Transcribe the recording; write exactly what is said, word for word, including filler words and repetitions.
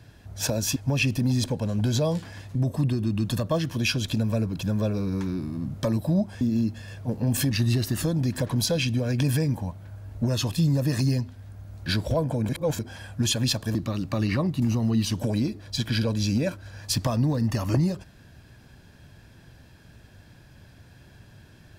Ça, moi j'ai été ministre des Sports pendant deux ans, beaucoup de, de, de tapage pour des choses qui n'en valent, qui n'en valent euh, pas le coup. Et on, on fait, je disais à Stéphane, des cas comme ça, j'ai dû en régler vingt quoi. Où à la sortie il n'y avait rien. Je crois encore une fois, le service après par, par les gens qui nous ont envoyé ce courrier, c'est ce que je leur disais hier, c'est pas à nous à intervenir.